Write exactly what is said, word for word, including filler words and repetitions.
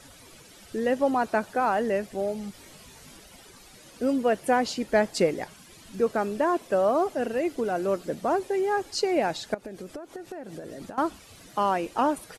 le vom ataca, le vom învăța și pe acelea. Deocamdată, regula lor de bază e aceeași ca pentru toate verbele, da? I ask